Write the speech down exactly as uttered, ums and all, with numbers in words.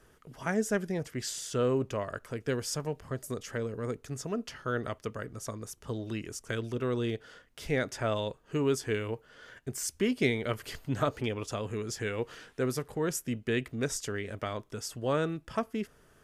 why does everything have to be so dark? Like, there were several parts in the trailer where, like, can someone turn up the brightness on this, please? Because I literally can't tell who is who. And speaking of not being able to tell who is who, there was, of course, the big mystery about this one puffy